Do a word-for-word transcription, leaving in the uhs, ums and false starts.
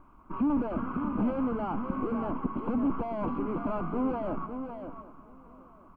chiude, tienila in subito a sinistra due,